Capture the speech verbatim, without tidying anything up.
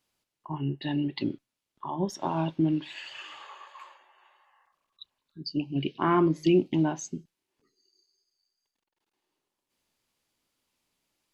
Und dann mit dem Ausatmen kannst du nochmal die Arme sinken lassen.